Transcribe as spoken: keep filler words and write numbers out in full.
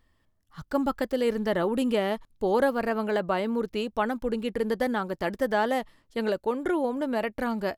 அக்கம் பக்கத்துல இருந்த ரௌடிங்க போற வர்றவங்கள பயமுறுத்தி பணம் புடுங்கிட்டு இருந்தத நாங்க தடுத்ததால எங்கள கொன்றுவோம்னு மிரட்டுறாங்க.